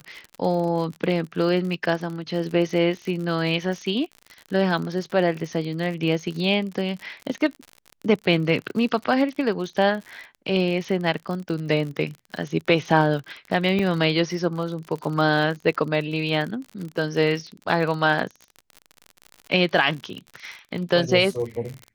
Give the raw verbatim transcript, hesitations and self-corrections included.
O, por ejemplo, en mi casa muchas veces, si no es así, lo dejamos es para el desayuno del día siguiente. Es que depende. Mi papá es el que le gusta eh, cenar contundente, así pesado. En cambio, mi mamá y yo sí somos un poco más de comer liviano, entonces algo más eh, tranqui. Oye, Entonces, súper.